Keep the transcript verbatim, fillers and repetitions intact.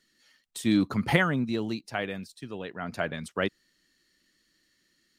to comparing the elite tight ends to the late round tight ends, right?